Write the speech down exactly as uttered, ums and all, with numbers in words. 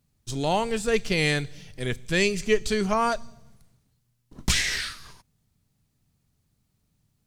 as long as they can, and if things get too hot,